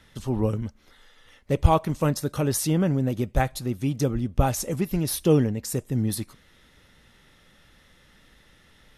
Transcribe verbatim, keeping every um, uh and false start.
beautiful Rome. They park in front of the Colosseum, and when they get back to their V W bus, everything is stolen except the music.